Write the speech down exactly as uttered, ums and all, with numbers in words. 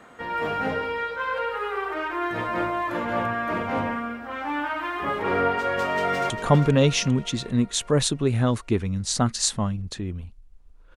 A combination which is inexpressibly health-giving and satisfying to me.